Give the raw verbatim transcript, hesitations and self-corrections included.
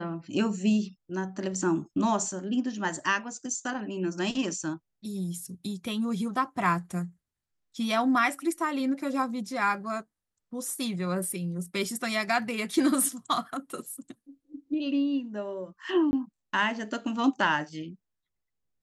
Eu vi na televisão. Nossa, lindo demais. Águas cristalinas, não é isso? Isso. E tem o Rio da Prata, que é o mais cristalino que eu já vi de água possível, assim. Os peixes estão em H D aqui nas fotos. Que lindo! Ai, já tô com vontade.